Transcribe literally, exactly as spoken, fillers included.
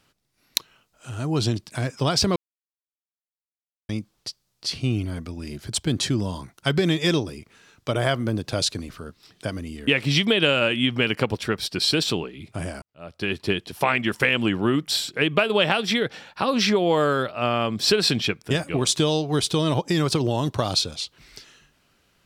I wasn't, I, the last time I was nineteen, I believe. It's been too long. I've been in Italy, but I haven't been to Tuscany for that many years. Yeah, because you've made a you've made a couple trips to Sicily. I have uh, to, to to find your family roots. Hey, by the way, how's your how's your um, citizenship thing yeah, going? we're still we're still in. A, you know, it's a long process.